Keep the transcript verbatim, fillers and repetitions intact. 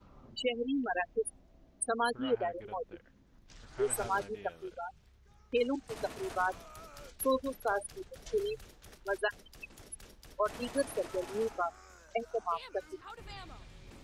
शहरी मराकज़, समाजी इदारे मौजूद, समाजी तकरीबात, खेलों की तकरीबात, सोजो साज की तस्वीरें, मज़ाक़ और दीगर सरगर्मियों का एहतमाम करती है।